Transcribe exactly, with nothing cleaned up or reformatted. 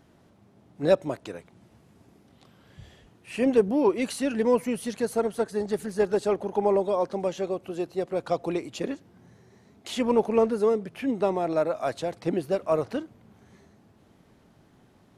Ne yapmak gerek? Şimdi bu iksir limon suyu, sirke, sarımsak, zencefil, zerdeçal, kurkuma, longa, altınbaşak, ot, zeytin yaprağı, kakule içerir. Kişi bunu kullandığı zaman bütün damarları açar, temizler, arıtır.